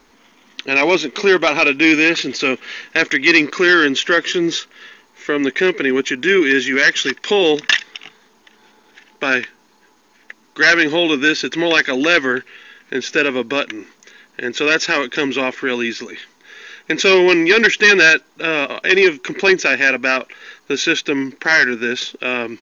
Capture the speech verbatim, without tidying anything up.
And I wasn't clear about how to do this, and so after getting clear instructions from the company, what you do is you actually pull by grabbing hold of this. It's more like a lever instead of a button, and so that's how it comes off real easily. And so when you understand that, uh, any of the complaints I had about the system prior to this, um,